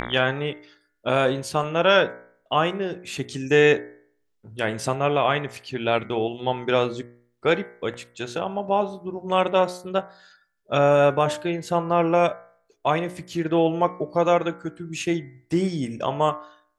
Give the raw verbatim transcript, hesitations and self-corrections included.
Yani e, insanlara aynı şekilde ya insanlarla aynı fikirlerde olmam birazcık garip açıkçası ama bazı durumlarda aslında e, başka insanlarla aynı fikirde olmak o kadar da kötü bir şey değil ama